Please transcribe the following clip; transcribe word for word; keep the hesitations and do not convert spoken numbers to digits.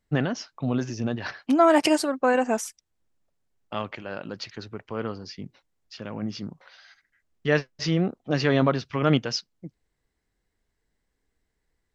¿Nenas? ¿Cómo les dicen allá? No, las chicas superpoderosas. Ah, ok, la, la chica súper poderosa, sí. Sí, era buenísimo. Y así, así habían varios programitas